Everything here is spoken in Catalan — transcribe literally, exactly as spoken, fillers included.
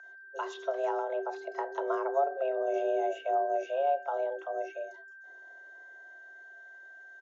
Va estudiar a la Universitat de Marburg biologia, geologia i paleontologia.